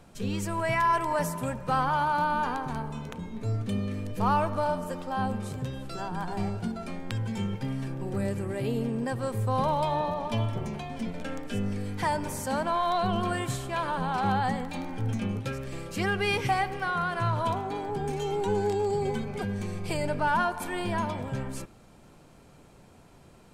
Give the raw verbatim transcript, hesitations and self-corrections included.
She's away out westward bound, far above the clouds she'll fly, where the rain never falls and the sun always shines. She'll be heading on home in about three hours.